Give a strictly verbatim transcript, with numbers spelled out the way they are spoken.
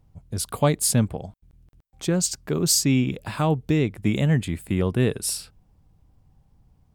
is quite simple. Just go see how big the energy field is.